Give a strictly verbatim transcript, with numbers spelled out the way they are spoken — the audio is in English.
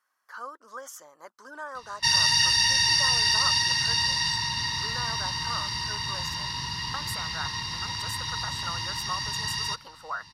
Code LISTEN at Blue Nile dot com for fifty dollars off your purchase. Blue Nile dot com, code LISTEN. I'm Sandra, and I'm just the professional your small business was looking for.